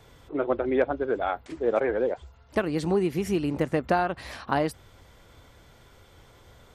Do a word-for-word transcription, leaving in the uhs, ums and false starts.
unas cuantas millas antes de la, de la Ría de Vegas. Claro, y es muy difícil interceptar a estos